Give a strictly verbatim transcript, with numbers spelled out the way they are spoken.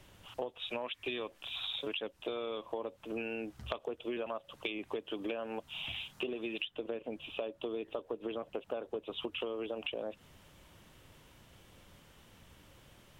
от снощи, от вечерта хората, това, което виждам аз тук и което гледам телевизията, вестници, сайтове и това, което виждам в Пескара, което се случва, виждам, че